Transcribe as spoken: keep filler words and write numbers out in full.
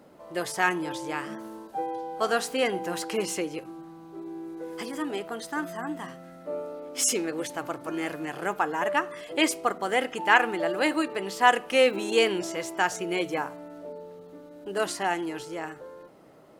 Dos años ya. O doscientos, qué sé yo. Ayúdame, Constanza, anda. Si me gusta por ponerme ropa larga, es por poder quitármela luego y pensar qué bien se está sin ella. Dos años ya.